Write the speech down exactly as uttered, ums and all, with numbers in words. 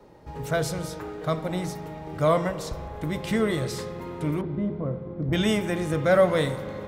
professors, companies, governments to be curious, to look deeper, to believe there is a better way,